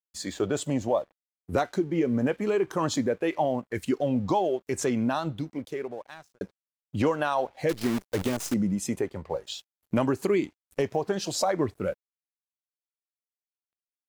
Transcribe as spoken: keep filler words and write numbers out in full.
So this means what? That could be a manipulated currency that they own. If you own gold, it's a non-duplicatable asset. You're now hedging against C B D C taking place. Number three, a potential cyber threat.